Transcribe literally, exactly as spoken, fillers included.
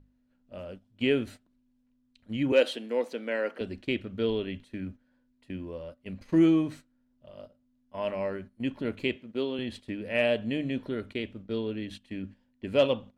uh, give U S and North America the capability to to uh, improve uh, on our nuclear capabilities, to add new nuclear capabilities, to develop